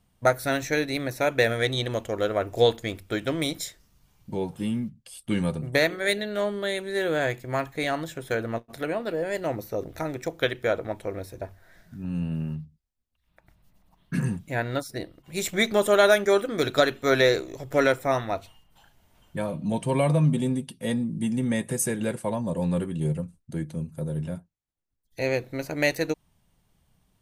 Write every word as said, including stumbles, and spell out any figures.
Bak sana şöyle diyeyim, mesela B M W'nin yeni motorları var. Goldwing duydun mu hiç? Goldwing duymadım. B M W'nin olmayabilir belki. Markayı yanlış mı söyledim hatırlamıyorum da B M W'nin olması lazım. Kanka çok garip bir ara- motor mesela. Hmm. Yani nasıl diyeyim? Hiç büyük motorlardan gördün mü böyle garip böyle hoparlör falan var. Ya motorlardan bilindik en bildiğim M T serileri falan var. Onları biliyorum duyduğum kadarıyla. Evet mesela M T